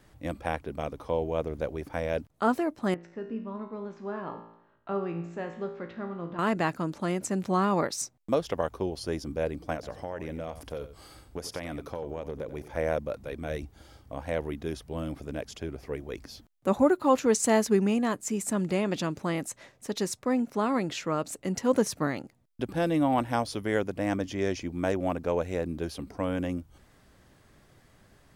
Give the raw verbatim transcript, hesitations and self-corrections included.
impacted by the cold weather that we've had. Other plants could be vulnerable as well. Owings says look for terminal dieback on plants and flowers. Most of our cool season bedding plants are hardy enough to withstand the cold weather that we've had, but they may uh, have reduced bloom for the next two to three weeks. The horticulturist says we may not see some damage on plants, such as spring flowering shrubs, until the spring. Depending on how severe the damage is, you may want to go ahead and do some pruning.